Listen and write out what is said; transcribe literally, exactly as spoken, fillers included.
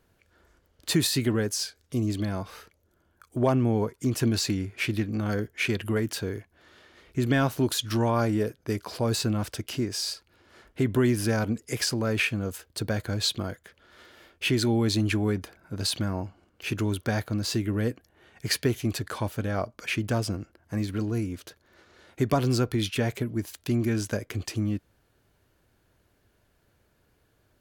Two cigarettes in his mouth. One more intimacy she didn't know she had agreed to. His mouth looks dry, yet they're close enough to kiss. He breathes out an exhalation of tobacco smoke. She's always enjoyed the smell. She draws back on the cigarette, expecting to cough it out, but she doesn't, and he's relieved. He buttons up his jacket with fingers that continue